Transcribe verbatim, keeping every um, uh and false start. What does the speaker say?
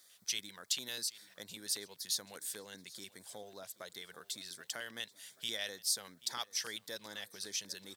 J D Martinez, and he was able to somewhat fill in the gaping hole left by David Ortiz's retirement. He added some top trade deadline acquisitions in Nathan